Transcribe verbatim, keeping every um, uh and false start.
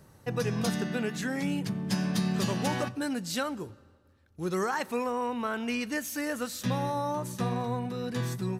But it must have been a dream, 'cause I woke up in the jungle with a rifle on my knee. This is a small song, but it's the